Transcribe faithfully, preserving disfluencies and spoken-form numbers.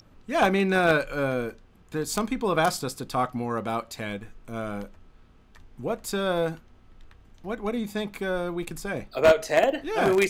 Yeah, I mean, uh, uh, there's, some people have asked us to talk more about Ted. Uh, what, uh, what, what do you think uh, we could say about Ted? Yeah, I mean, we